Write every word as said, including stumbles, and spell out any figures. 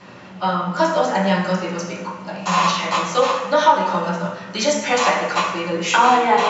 Um, cause those auntie uncles they don't speak like English Chinese, so know how they converse not? They just press like the calculator to show. Oh yeah.